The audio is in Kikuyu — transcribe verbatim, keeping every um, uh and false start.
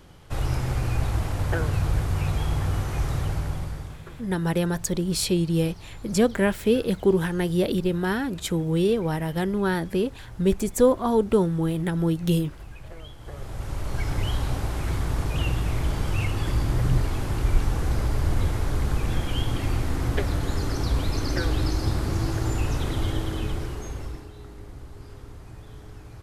na marĩa matũrigicĩirie. Geography ĩkuruhanagia irĩma, njũĩ, waraganu wa thĩ, mĩtitũ o ũndũ ũmwe na mũingĩ.